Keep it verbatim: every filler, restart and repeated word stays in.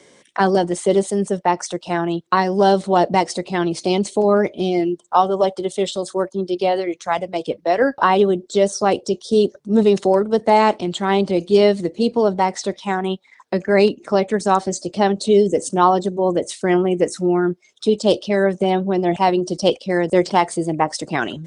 I love the citizens of Baxter County. I love what Baxter County stands for and all the elected officials working together to try to make it better. I would just like to keep moving forward with that and trying to give the people of Baxter County a great collector's office to come to that's knowledgeable, that's friendly, that's warm, to take care of them when they're having to take care of their taxes in Baxter County.